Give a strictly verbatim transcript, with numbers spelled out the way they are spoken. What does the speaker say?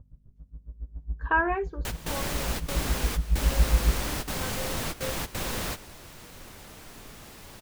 Carras was born in